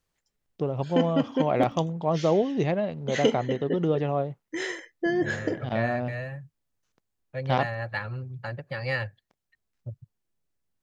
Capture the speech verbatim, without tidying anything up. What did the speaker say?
Tôi là không có không gọi là không có giấu gì hết á, người ta cần thì tôi cứ đưa cho thôi. Ừ, ok ok. À, Coi như thật. là tạm tạm chấp nhận nha.